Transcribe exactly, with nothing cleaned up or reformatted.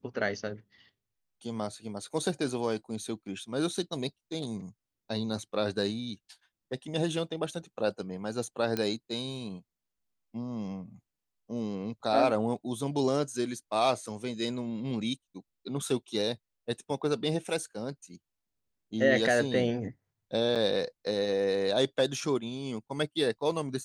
por trás, sabe? Que massa, que massa. Com certeza eu vou aí conhecer o Cristo. Mas eu sei também que tem aí nas praias daí. Aqui minha região tem bastante praia também, mas as praias daí tem um, um, um É, cara, um- os ambulantes eles passam vendendo um, um líquido, eu não sei o que é. É tipo uma coisa bem refrescante. é, E cara, assim, tem. é, é, aí pede o chorinho. Como é que é? Qual o nome desse